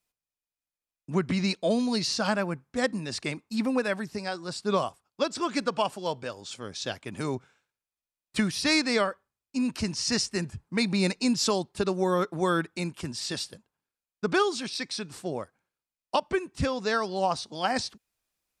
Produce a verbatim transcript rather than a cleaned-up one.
would be the only side I would bet in this game, even with everything I listed off. Let's look at the Buffalo Bills for a second, who, to say they are inconsistent may be an insult to the wor- word inconsistent. The Bills are six and four. Up until their loss last